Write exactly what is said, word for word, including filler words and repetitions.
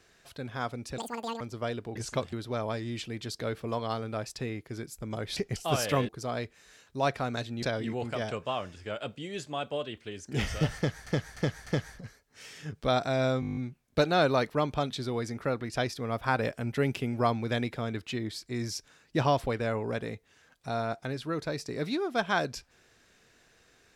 often have until it's one of the only ones available. It's cocktail as well. I usually just go for Long Island iced tea because it's the most, it's the oh, strong. Because yeah. I, like I imagine you, you, you walk up get. to a bar and just go, abuse my body, please, good sir. But um, but no, like rum punch is always incredibly tasty when I've had it, and drinking rum with any kind of juice is you're halfway there already, uh, and it's real tasty. Have you ever had?